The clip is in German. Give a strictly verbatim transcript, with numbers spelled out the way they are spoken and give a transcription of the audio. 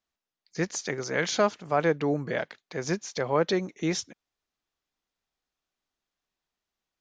Sitz der Gesellschaft war der Domberg, der Sitz der heutigen Esten